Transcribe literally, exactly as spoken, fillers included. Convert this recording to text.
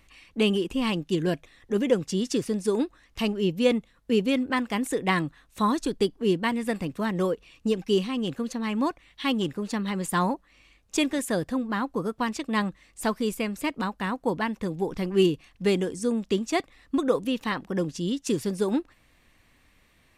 Đề nghị thi hành kỷ luật đối với đồng chí Trử Xuân Dũng, Thành ủy viên, Ủy viên Ban Cán sự Đảng, Phó Chủ tịch Ủy ban Nhân dân thành phố Hà Nội, nhiệm kỳ hai nghìn không trăm hai mươi mốt đến hai nghìn không trăm hai mươi sáu. Trên cơ sở thông báo của cơ quan chức năng, sau khi xem xét báo cáo của Ban Thường vụ Thành ủy về nội dung, tính chất, mức độ vi phạm của đồng chí Trử Xuân Dũng,